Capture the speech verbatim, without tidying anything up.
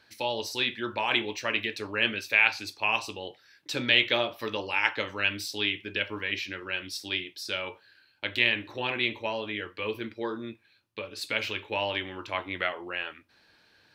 fall asleep, your body will try to get to R E M as fast as possible to make up for the lack of R E M sleep, the deprivation of R E M sleep. So again, quantity and quality are both important, but especially quality when we're talking about R E M.